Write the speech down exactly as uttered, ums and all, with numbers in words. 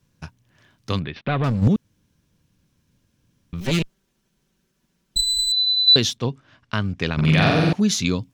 donde estaba muy esto ante la mirada del juicio